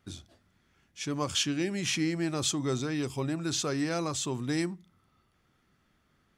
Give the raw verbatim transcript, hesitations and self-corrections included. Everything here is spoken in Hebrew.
שמכשירים אישיים מן הסוג הזה יכולים לסייע לסובלים